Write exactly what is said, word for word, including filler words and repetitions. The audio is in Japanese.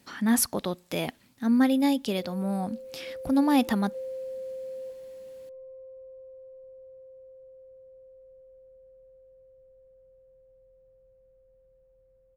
話すことってあんまりないけれども、この前たま